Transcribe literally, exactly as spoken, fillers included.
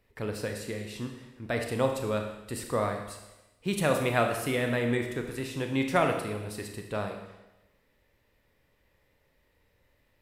Association, and based in Ottawa, describes. He tells me how the C M A moved to a position of neutrality on assisted dying.